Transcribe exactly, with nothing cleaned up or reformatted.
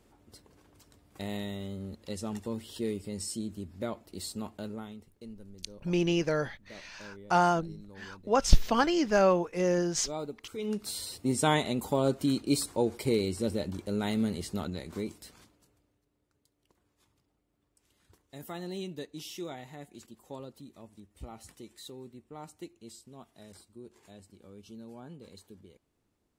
And example here, you can see the belt is not aligned in the middle. Me neither. Um, what's funny though is, well, the print design and quality is okay. It's just that the alignment is not that great. And finally, the issue I have is the quality of the plastic. So the plastic is not as good as the original one. There is to be